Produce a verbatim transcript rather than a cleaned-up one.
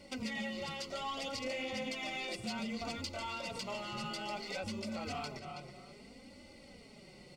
Nella noche hay un fantasma que asusta la